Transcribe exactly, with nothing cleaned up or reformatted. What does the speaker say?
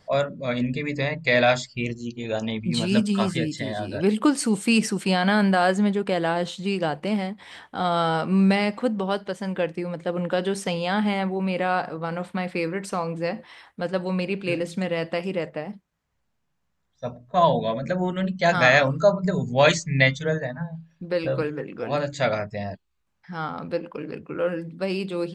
और अ, इनके भी तो हैं, कैलाश खेर जी के गाने भी जी मतलब जी काफी जी अच्छे जी हैं जी, अगर। बिल्कुल सूफी सूफियाना अंदाज में जो कैलाश जी गाते हैं। आ, मैं खुद बहुत पसंद करती हूँ, मतलब उनका जो सैयां है वो मेरा one of my favourite songs है। मतलब वो मेरी प्लेलिस्ट में रहता ही रहता है। सबका होगा, मतलब वो उन्होंने क्या गाया, हाँ उनका मतलब वॉइस नेचुरल है ना, मतलब बिल्कुल बिल्कुल। बहुत अच्छा गाते हैं यार। हाँ बिल्कुल बिल्कुल, और वही जो